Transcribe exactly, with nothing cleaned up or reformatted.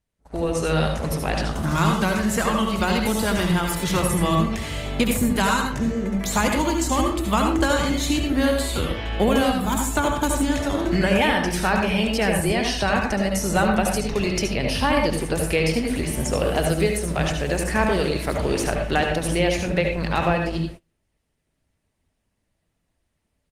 Kurse und so weiter. Ja, und dann ist ja auch noch die Walibot-Therme im Herbst geschlossen worden. Gibt es denn da einen Zeithorizont, wann da entschieden wird oder was da passiert soll? Naja, die Frage hängt ja sehr stark damit zusammen, was die Politik entscheidet, wo das Geld hinfließen soll. Also wird zum Beispiel das Cabriolet vergrößert, bleibt das Leerschwimmbecken, aber die